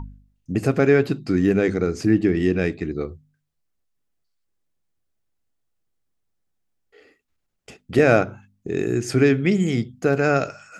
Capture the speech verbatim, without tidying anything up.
ネタバレはちょっと言えないから、それ以上言えないけれど。じゃあ、えーそれ見に行ったら、